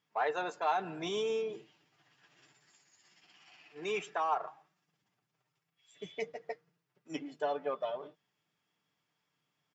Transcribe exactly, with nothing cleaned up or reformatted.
भाई साहब इसका नी नी स्टार नी स्टार क्या होता है भाई?